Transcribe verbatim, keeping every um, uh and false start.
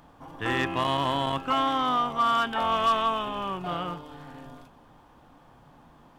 T'es pas encore un homme.